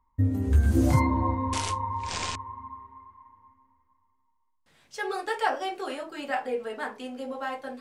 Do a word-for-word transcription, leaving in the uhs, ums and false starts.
Chào mừng tất cả các game thủ yêu quý đã đến với bản tin Game Mobile tuần